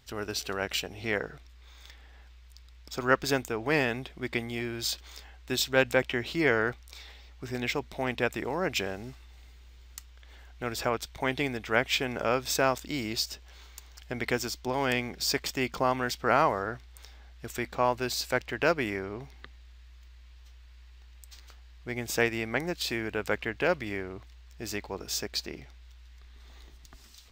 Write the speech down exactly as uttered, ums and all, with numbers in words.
or this direction here. So to represent the wind, we can use this red vector here with the initial point at the origin. Notice how it's pointing in the direction of southeast, and because it's blowing sixty kilometers per hour, if we call this vector W, we can say the magnitude of vector W is equal to sixty.